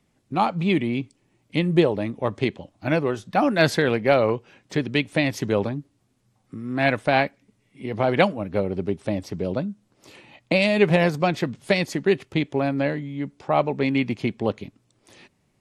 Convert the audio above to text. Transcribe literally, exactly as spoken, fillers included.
not beauty in building or people. In other words, don't necessarily go to the big fancy building. Matter of fact, you probably don't want to go to the big fancy building. And if it has a bunch of fancy rich people in there, you probably need to keep looking.